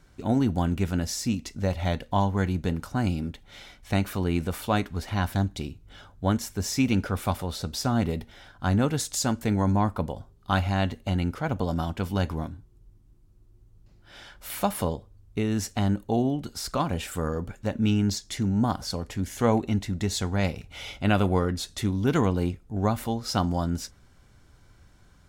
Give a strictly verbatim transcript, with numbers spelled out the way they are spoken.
the only one given a seat that had already been claimed. Thankfully, the flight was half empty. Once the seating kerfuffle subsided, I noticed something remarkable. I had an incredible amount of legroom. Fuffle is an old Scottish verb that means to muss or to throw into disarray. In other words, to literally ruffle someone's